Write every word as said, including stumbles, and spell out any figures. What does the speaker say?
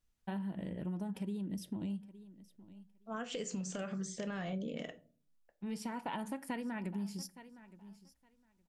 آه، رمضان كريم اسمه ايه؟ ما اعرفش اسمه الصراحة، بس انا يعني. مش عارفه، انا اتفرجت عليه ما عجبنيش.